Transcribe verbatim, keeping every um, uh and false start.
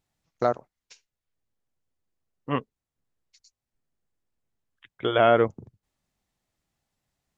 Claro. Mm, claro.